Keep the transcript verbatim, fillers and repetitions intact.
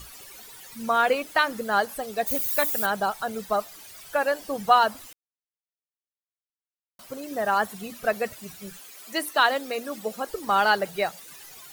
ਮਾੜੇ ਢੰਗ ਨਾਲ ਸੰਗਠਿਤ ਘਟਨਾ ਦਾ ਅਨੁਭਵ ਕਰਨ ਤੋਂ ਬਾਅਦ ਆਪਣੀ ਨਾਰਾਜ਼ਗੀ ਪ੍ਰਗਟ ਕੀਤੀ, ਜਿਸ ਕਾਰਨ ਮੈਨੂੰ ਬਹੁਤ ਮਾੜਾ ਲੱਗਿਆ।